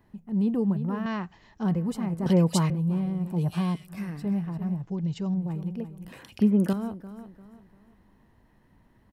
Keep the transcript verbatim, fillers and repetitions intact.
อันนี้ดูเหมือนว่าเด็กผู้ชายจะเร็วกว่าในแง่กายภาพใช่ไหมคะถ้าหมอพูดในช่วงวัยเล็กๆจริงๆก็